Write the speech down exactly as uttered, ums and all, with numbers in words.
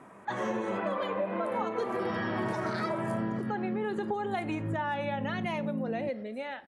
ทำไมพูดมาบอกตอนนี้ไม่รู้จะพูดอะไรดีใจอ่ะหน้าแดงไปหมดแล้วเห็นไหมเนี่ย